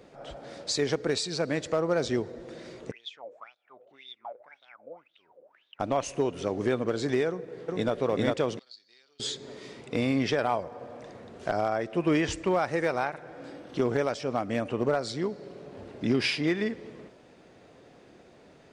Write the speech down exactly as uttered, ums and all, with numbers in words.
seja precisamente para o Brasil. Esse é um fato que marcará muito a nós todos, ao governo brasileiro e, naturalmente, aos brasileiros em geral. Ah, e tudo isto a revelar que o relacionamento do Brasil e o Chile